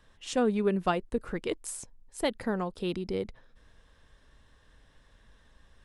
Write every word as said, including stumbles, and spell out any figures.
"Shall you invite the crickets?" said Colonel Katydid.